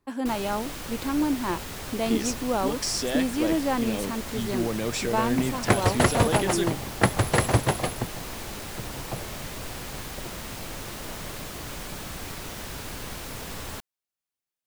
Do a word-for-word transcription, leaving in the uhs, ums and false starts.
होनायाव बिथांमोनहा दाइनजिगुआव स्निजि रोजानि सान्थ्रिजों बानसाहआव दावगालाङो।